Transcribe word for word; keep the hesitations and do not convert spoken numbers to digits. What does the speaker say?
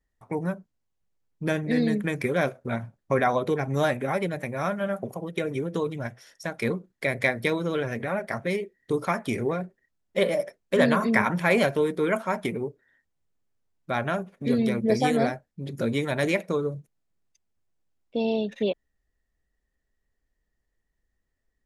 luôn á. Nên nên, nên Ừ. nên kiểu là là hồi đầu rồi tôi làm ngơ thằng đó, cho nên thằng đó nó, nó cũng không có chơi nhiều với tôi, nhưng mà sao kiểu càng càng chơi với tôi là thằng đó nó cảm thấy tôi khó chịu á. Ý, ý, ý là Ừ. nó Ừ. cảm thấy là tôi tôi rất khó chịu, và nó Ừ. dần dần tự Rồi sao nhiên nữa? là tự nhiên là nó ghét tôi luôn. Ok, hiểu.